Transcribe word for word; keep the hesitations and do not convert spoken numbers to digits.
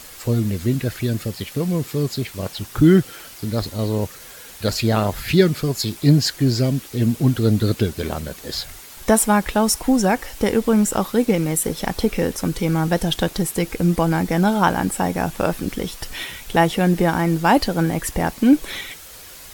folgende Winter vierundvierzig fünfundvierzig war zu kühl, sodass also das Jahr vierundvierzig insgesamt im unteren Drittel gelandet ist. Das war Klaus Kusak, der übrigens auch regelmäßig Artikel zum Thema Wetterstatistik im Bonner Generalanzeiger veröffentlicht. Gleich hören wir einen weiteren Experten.